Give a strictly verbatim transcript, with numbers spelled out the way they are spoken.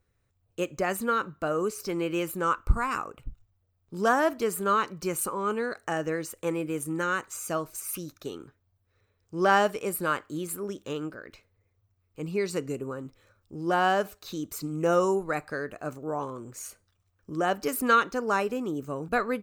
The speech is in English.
It does not boast, and it is not proud. Love does not dishonor others, and it is not self-seeking. Love is not easily angered. And here's a good one. Love keeps no record of wrongs. Love does not delight in evil, but